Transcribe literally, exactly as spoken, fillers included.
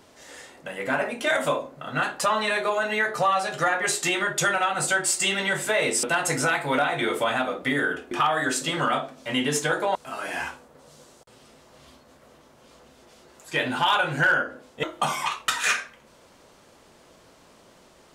Now you gotta be careful. I'm not telling you to go into your closet, grab your steamer, turn it on and start steaming your face. But that's exactly what I do if I have a beard. Power your steamer up and you just start going, oh yeah. It's getting hot in her.